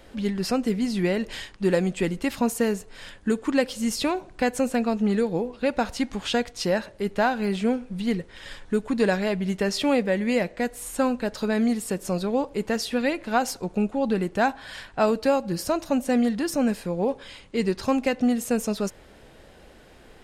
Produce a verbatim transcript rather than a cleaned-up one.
Bill de santé visuelle de la Mutualité française. Le coût de l'acquisition, quatre cent cinquante mille euros, répartis pour chaque tiers, État, région, ville. Le coût de la réhabilitation, évalué à quatre cent quatre-vingt mille sept cents euros, est assuré grâce au concours de l'État à hauteur de cent trente-cinq mille deux cent neuf euros et de trente-quatre mille cinq cent soixante